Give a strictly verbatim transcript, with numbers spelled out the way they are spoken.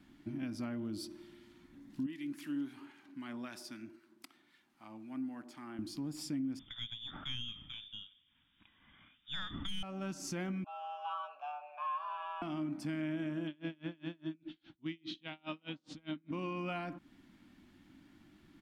As I was reading through my lesson uh, one more time, so let's sing this. I'll assemble on the mountain, we shall assemble at